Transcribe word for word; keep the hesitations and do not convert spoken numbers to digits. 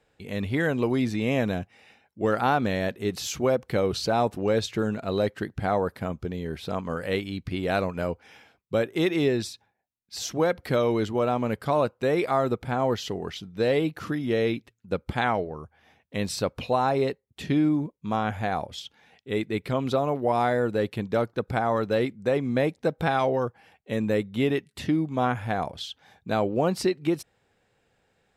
And here in Louisiana, where I'm at, it's SWEPCO, Southwestern Electric Power Company or something, or A E P, I don't know. But it is, SWEPCO is what I'm going to call it. They are the power source. They create the power and supply it to my house. It, it comes on a wire. They conduct the power. They they make the power, and they get it to my house. Now, once it gets